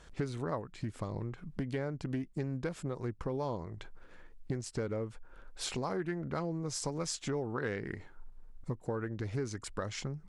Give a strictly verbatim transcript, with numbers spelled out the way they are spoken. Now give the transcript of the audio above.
His route, he found, began to be indefinitely prolonged, instead of sliding down the celestial ray, according to his expression.